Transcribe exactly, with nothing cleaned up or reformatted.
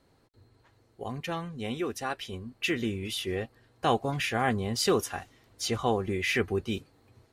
王章年幼家贫，致力于学，道光十二年秀才，其后屡试不第。